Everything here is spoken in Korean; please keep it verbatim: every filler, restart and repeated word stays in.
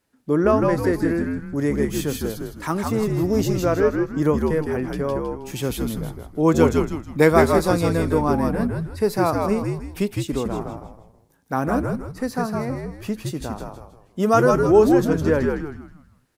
놀라운 메시지를 우리에게 주셨어요. 당신이 누구이신가를 이렇게 밝혀주셨습니다. 오 절, 내가 세상에 있는 동안에는 세상의 빛이로라. 나는 세상의 빛이다. 이 말은 무엇을 전제할까요?